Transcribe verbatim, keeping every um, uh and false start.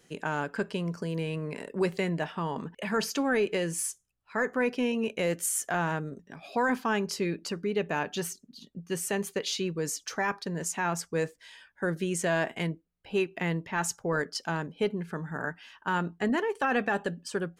uh, cooking, cleaning within the home. Her story is heartbreaking. It's um, horrifying to to read about, just the sense that she was trapped in this house with her visa and pay- and passport um, hidden from her. Um, and then I thought about the sort of